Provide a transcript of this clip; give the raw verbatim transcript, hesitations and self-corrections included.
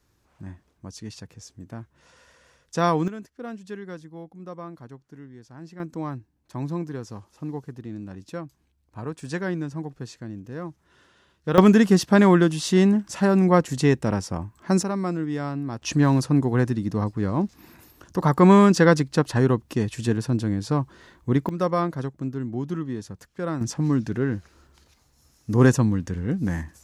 네, 멋지게 시작했습니다. 자, 오늘은 특별한 주제를 가지고 꿈다방 가족들을 위해서 한 시간 동안 정성 들여서 선곡해드리는 날이죠. 바로 주제가 있는 선곡표 시간인데요. 여러분들이 게시판에 올려주신 사연과 주제에 따라서 한 사람만을 위한 맞춤형 선곡을 해드리기도 하고요. 또 가끔은 제가 직접 자유롭게 주제를 선정해서 우리 꿈다방 가족분들 모두를 위해서 특별한 선물들을, 노래 선물들을 네,